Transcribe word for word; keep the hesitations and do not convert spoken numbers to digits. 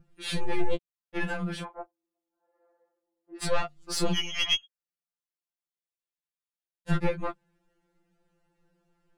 死んでいるになのでしょうか。実は、そう。例えば、